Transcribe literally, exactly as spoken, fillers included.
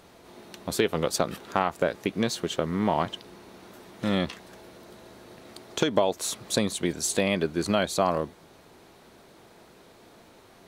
I'll see if I've got something half that thickness, which I might. Yeah. Two bolts seems to be the standard. There's no sign of